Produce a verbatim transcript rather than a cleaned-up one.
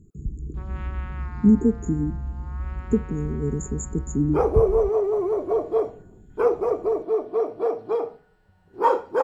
Никакие. Тупая выросла скотина.